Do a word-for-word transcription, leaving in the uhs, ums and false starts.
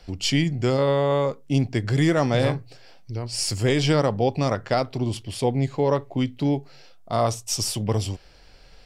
Учи да интегрираме да, да. свежа работна ръка, трудоспособни хора, които а, с образование.